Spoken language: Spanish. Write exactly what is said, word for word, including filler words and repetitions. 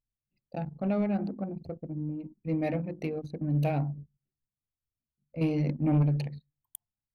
Estás colaborando con nuestro primi- primer objetivo segmentado. Eh, número tres.